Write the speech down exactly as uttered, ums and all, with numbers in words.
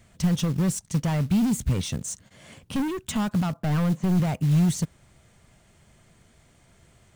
potential risk to diabetes patients. Can you talk about balancing that use of